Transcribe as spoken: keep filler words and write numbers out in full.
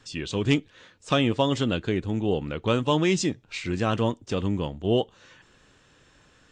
继续收听。参与方式呢，可以通过我们的官方微信石家庄交通广播。